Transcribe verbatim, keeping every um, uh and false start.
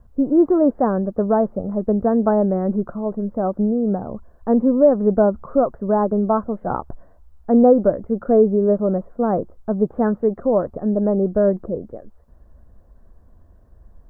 He easily found that the writing had been done by a man who called himself Nemo, and who lived above Crook's rag and bottle shop, a neighbor to crazy little Miss Flight of the Chancery Court and the many bird cages.